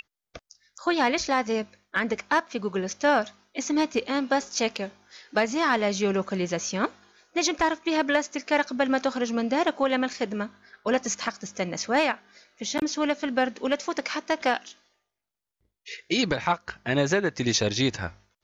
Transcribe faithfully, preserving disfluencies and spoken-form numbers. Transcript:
خويا علاش العذاب؟ عندك اب في جوجل ستور اسمها تي ان باس تشيكر بازي على جيولوكاليزاسيون، نجم تعرف بيها بلاصة الكار قبل ما تخرج من دارك ولا من الخدمة، ولا تستحق تستنى سوايع في الشمس ولا في البرد ولا تفوتك حتى كار. ايه بالحق انا زادت اللي شارجيتها.